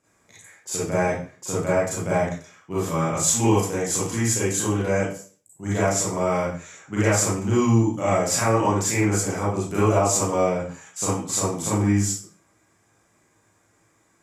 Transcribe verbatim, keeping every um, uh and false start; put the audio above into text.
to back to back to back with uh, a slew of things. So please stay tuned to that. We got some uh, we got some new uh, talent on the team that's gonna help us build out some uh, some some some of these